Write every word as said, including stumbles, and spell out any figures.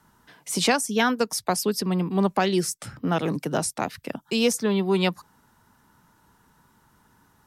Сейчас Яндекс, по сути, монополист на рынке доставки. И если у него необходимо